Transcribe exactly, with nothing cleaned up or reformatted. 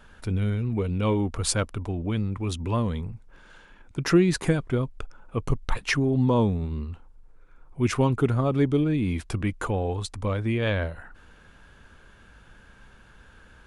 afternoon, when no perceptible wind was blowing, the trees kept up a perpetual moan, which one could hardly believe to be caused by the air.